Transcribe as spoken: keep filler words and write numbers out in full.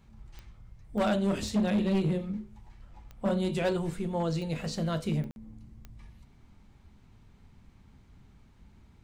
وأن يحسن إليهم وأن يجعله في موازين حسناتهم.